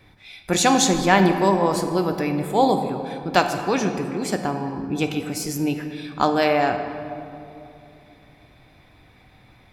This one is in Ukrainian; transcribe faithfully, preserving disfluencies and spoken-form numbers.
Причому, що я нікого особливо то і не фоловлю. Ну так, заходжу, дивлюся там якихось із них, але